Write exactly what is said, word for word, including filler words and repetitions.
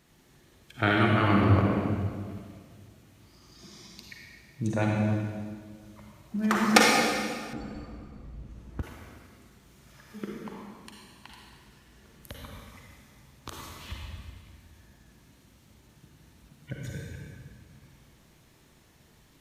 I don't know. Done. Where is it?